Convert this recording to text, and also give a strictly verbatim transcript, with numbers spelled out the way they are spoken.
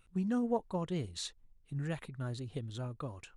We know what God is in recognising him as our God.